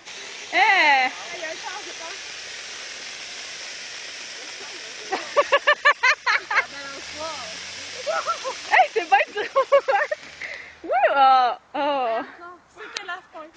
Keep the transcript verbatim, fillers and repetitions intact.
É. Hey, c'est pas trop. Oui, oh, oh. C'était la fin.